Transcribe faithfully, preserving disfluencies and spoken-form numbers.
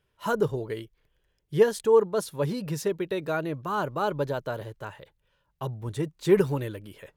हद हो गई! यह स्टोर बस वही घिसे पिटे गाने बार बार बजाता रहता है। अब मुझे चिढ़ होने लगी है।